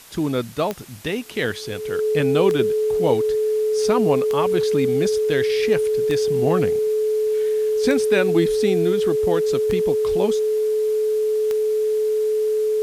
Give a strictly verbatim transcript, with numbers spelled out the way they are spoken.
to an adult daycare center and noted, quote, "Someone obviously missed their shift this morning." Since then, we've seen news reports of people close